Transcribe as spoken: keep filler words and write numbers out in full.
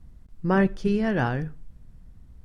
markerar